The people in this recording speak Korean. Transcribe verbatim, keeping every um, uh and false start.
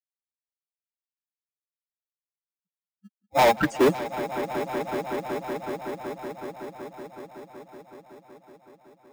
어, 그치.